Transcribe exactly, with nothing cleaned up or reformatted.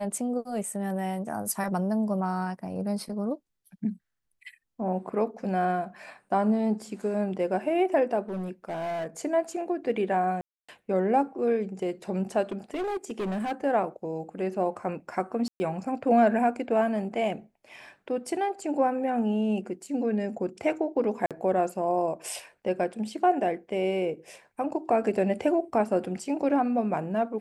친구 있으면은 아, 잘 맞는구나. 약간 이런 식으로. 어, 그렇구나. 나는 지금 내가 해외 살다 보니까 친한 친구들이랑 연락을 이제 점차 좀 뜸해지기는 하더라고. 그래서 감- 가끔씩 영상 통화를 하기도 하는데 또 친한 친구 한 명이 그 친구는 곧 태국으로 갈 거라서 내가 좀 시간 날 때 한국 가기 전에 태국 가서 좀 친구를 한번 만나볼